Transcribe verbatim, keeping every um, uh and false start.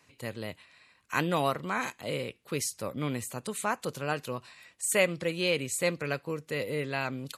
metterle a norma, e questo non è stato fatto. Tra l'altro sempre ieri, sempre la Corte, eh, la